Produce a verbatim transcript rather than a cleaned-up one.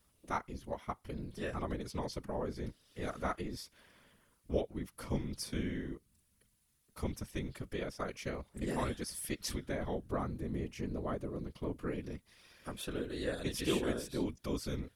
that is what happened. Yeah. And I mean, it's not surprising. Yeah, that is what we've come to come to think of B S H L. It yeah. kind of just fits with their whole brand image and the way they run the club, really. Absolutely, yeah. And it, it, still, it still doesn't